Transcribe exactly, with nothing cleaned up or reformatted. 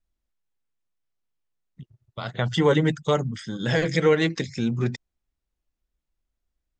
بقى كان في وليمة كارب في ال- غير وليمة البروتين.